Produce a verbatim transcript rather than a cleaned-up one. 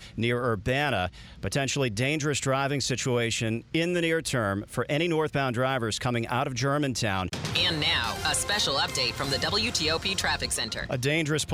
near Urbana. Potentially dangerous driving situation in the near term for any northbound drivers coming out of Germantown. And now, a special update from the W T O P Traffic Center. A dangerous